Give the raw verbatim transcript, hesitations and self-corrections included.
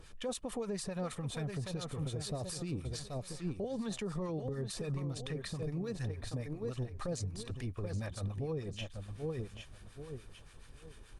Just before they set out from San Francisco for the South Seas, old Mister Hurlbird said he must take something with him to make little presents to people he met on the voyage.